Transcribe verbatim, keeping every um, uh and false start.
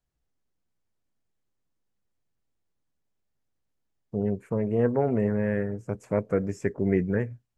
E um franguinho é bom mesmo, é satisfatório de ser comido, né?